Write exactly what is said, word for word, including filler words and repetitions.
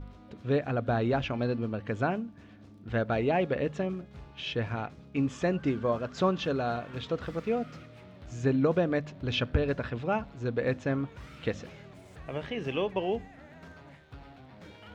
ועל הבעיה שעומדת במרכזן, והבעיה היא בעצם שהאינסנטיב או הרצון של הרשתות חברתיות זה לא באמת לשפר את החברה, זה בעצם כסף. אבל אחי, זה לא ברור.